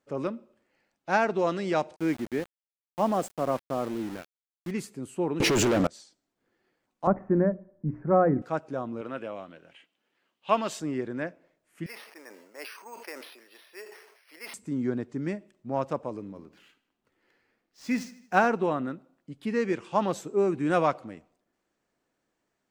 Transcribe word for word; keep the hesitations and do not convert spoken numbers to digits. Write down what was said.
Erdoğan'ın yaptığı gibi Hamas taraftarlığıyla Filistin sorunu çözülemez. Aksine İsrail katliamlarına devam eder. Hamas'ın yerine Filistin'in meşru temsilcisi Filistin yönetimi muhatap alınmalıdır. Siz Erdoğan'ın ikide bir Hamas'ı övdüğüne bakmayın.